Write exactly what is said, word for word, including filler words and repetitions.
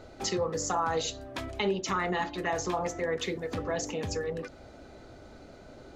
to a massage anytime after that, as long as they're a treatment for breast cancer. And